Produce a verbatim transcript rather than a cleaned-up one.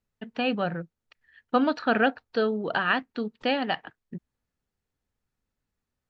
بتاعي بره. فاما اتخرجت وقعدت وبتاع لا،